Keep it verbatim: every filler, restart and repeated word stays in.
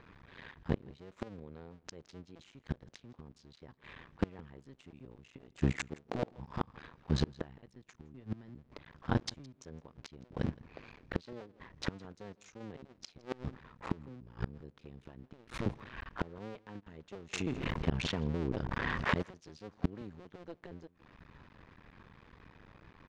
啊，有些父母呢，在经济许可的情况之下，会让孩子去游学、去出国哈，或是带孩子出远门啊，去增广见闻。可是常常在出门以前，父母忙得天翻地覆，好容易安排就绪要上路了，孩子只是糊里糊涂的跟着。